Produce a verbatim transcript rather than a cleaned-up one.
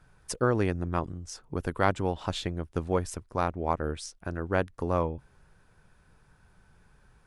It's early in the mountains, with a gradual hushing of the voice of glad waters and a red glow